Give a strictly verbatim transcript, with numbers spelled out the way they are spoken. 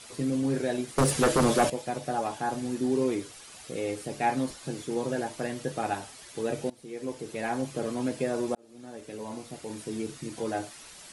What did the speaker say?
siendo muy realistas, creo que nos va a tocar trabajar muy duro y eh, sacarnos el sudor de la frente para poder conseguir lo que queramos, pero no me queda duda alguna de que lo vamos a conseguir, Nicolás.